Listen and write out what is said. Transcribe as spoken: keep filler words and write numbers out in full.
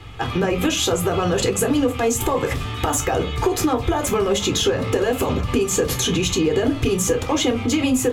Najwyższa zdawalność egzaminów państwowych. Pascal, Kutno, Plac Wolności trzy. Telefon pięćset trzydzieści jeden pięćset osiem dziewięćset